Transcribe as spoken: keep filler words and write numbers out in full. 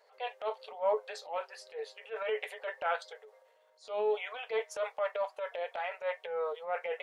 can talk throughout this all this test. It is a very difficult task to do. So you will get some point of the time that uh, you are getting